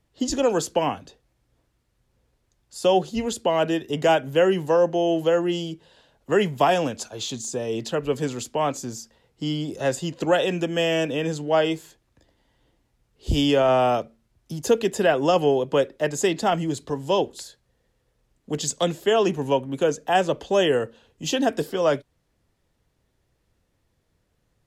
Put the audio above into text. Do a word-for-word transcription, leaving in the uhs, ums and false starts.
he's going to respond. So he responded. It got very verbal, very, very violent, I should say, in terms of his responses. He, as he threatened the man and his wife, he, uh, he took it to that level, but at the same time, he was provoked, which is unfairly provoked because as a player, you shouldn't have to feel like